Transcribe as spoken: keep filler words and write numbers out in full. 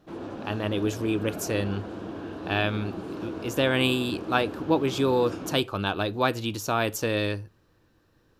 and then it was rewritten. Um, is there any, like, what was your take on that? Like, why did you decide to